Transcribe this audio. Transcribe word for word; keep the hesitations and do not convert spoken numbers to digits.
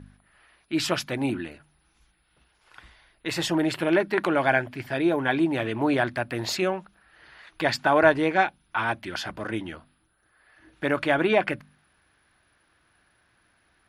y sostenible. Ese suministro eléctrico lo garantizaría una línea de muy alta tensión que hasta ahora llega a Atios, a Porriño, pero que habría que